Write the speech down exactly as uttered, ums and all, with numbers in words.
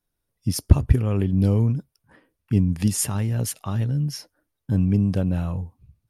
He is popularly known in Visayas Islands and Mindanao.